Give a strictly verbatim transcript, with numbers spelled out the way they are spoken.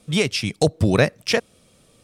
dieci oppure c'è